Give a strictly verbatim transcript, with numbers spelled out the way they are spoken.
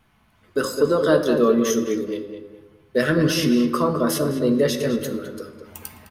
به خدا قدر داریوش رو بدونه. به همین شیرین کام قسم لنگش کم میتونه داد.